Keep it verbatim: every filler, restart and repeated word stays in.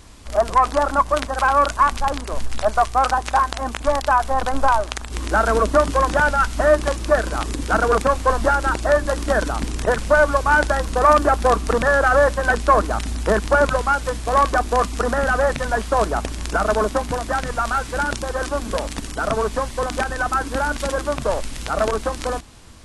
El gobierno conservador ha caído. El doctor Gaitán empieza a ser vengado. La revolución colombiana es de izquierda. La revolución colombiana es de izquierda. El pueblo manda en Colombia por primera vez en la historia. El pueblo manda en Colombia por primera vez en la historia. La revolución colombiana es la más grande del mundo. La revolución colombiana es la más grande del mundo. La revolución colombiana...